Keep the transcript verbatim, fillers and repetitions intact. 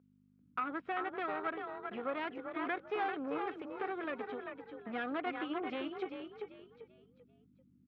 അവസാനത്തെ ഓവർ യുവരാജ് തുടർച്ചയായി മൂന്ന് സിക്സറുകൾ അടിച്ചു. ഞങ്ങളുടെ ടീം ജയിച്ചു.